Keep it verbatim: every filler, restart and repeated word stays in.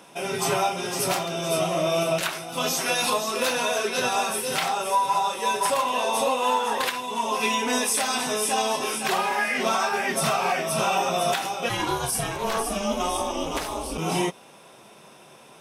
خوش به حال کفرای تو مقیم صحرا دنبال تا